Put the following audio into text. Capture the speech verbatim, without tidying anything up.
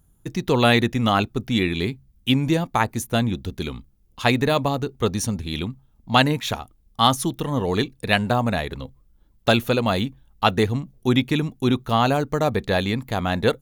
ആയിരത്തി തൊള്ളായിരത്തി നാൽപ്പത്തിയേഴിലെ ഇന്ത്യ-പാകിസ്ഥാൻ യുദ്ധത്തിലും ഹൈദരാബാദ് പ്രതിസന്ധിയിലും മനേക്ഷാ ആസൂത്രണ റോളിൽ രണ്ടാമനായിരുന്നു, തൽഫലമായി അദ്ദേഹം ഒരിക്കലും ഒരു കാലാൾപ്പട ബറ്റാലിയൻ കമാൻഡർ